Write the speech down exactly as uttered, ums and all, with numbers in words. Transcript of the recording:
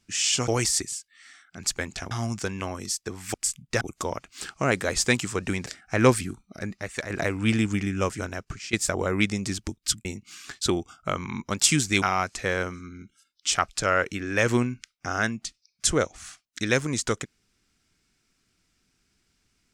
shut voices and spend time down the noise, the voice down with God. All right, guys, thank you for doing that. I love you, and I, I, I really, really love you, and I appreciate that we're reading this book together. So um, on Tuesday at um, chapter eleven and twelve. eleven is talking